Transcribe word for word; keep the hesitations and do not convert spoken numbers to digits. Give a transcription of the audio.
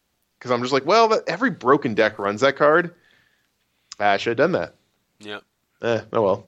Because I'm just like, well, that, every broken deck runs that card. Ah, I should have done that. Yeah. Eh, oh well.